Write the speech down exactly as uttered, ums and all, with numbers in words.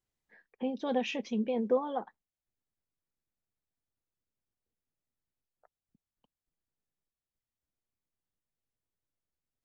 可以做的事情变多了。